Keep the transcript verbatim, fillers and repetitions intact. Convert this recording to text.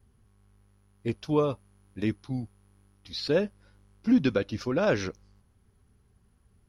Et toi, l'époux, tu sais, plus de batifolage!